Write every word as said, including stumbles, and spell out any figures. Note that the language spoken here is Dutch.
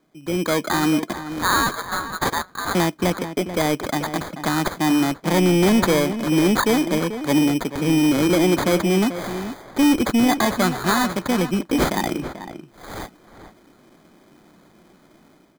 Denk ook aan tegelijkertijd uitgedaagd aan prominente mensen, prominente criminelen en ik weet niet meer. Kun je iets meer over haar vertellen? Wie is zij?